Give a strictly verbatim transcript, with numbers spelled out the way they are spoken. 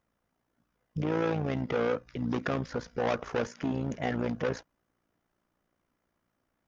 During winter, it becomes a spot for skiing and winter sports.